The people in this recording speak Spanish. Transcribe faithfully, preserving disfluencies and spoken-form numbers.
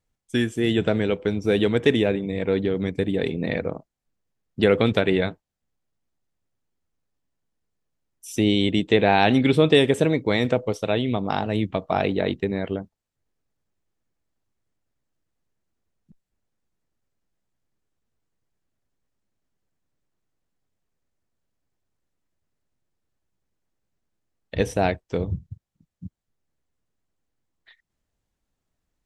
Sí, sí, yo también lo pensé. Yo metería dinero, yo metería dinero. Yo lo contaría. Sí, literal. Incluso no tenía que hacer mi cuenta, pues estar a mi mamá, a mi papá y ya ahí tenerla. Exacto.